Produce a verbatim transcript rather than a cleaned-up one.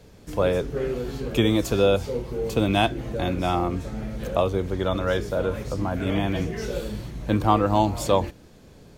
play it, getting it to the to the net, and um, I was able to get on the right side of, of my D-man and, and pound her home. So.